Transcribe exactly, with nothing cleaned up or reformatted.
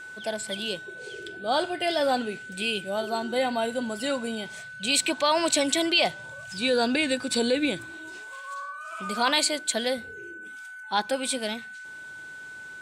तरफ सजी है। लाल पटेल अजान भाई जी। यार अजान भाई हमारी तो मज़े हो गई हैं जी। इसके पाँव में छन छन भी है जी अजान भाई, देखो छल्ले भी हैं। दिखाना इसे छल्ले, हाथों पीछे करें।